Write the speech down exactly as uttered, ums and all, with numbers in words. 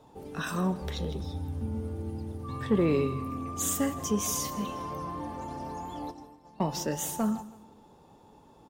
rempli, plus satisfait. On se sent